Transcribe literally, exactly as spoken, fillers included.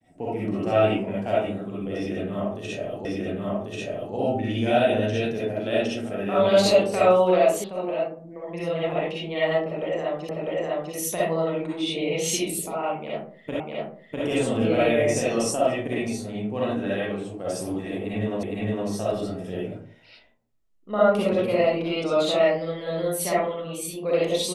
un po' più brutali come accade in quei paesi del nord, cioè, o paesi del nord, cioè, o obbligare la gente per legge a fare delle a una certa ora, sì, ora non bisogna fare più niente, per esempio, per esempio, si spengono le luci e si risparmia. Perché sono del parere che se lo Stato in primis non impone delle regole su questo, vuol dire che nemmeno, che nemmeno lo Stato se ne frega. Ma anche perché, ripeto, cioè, non, non siamo noi singole persone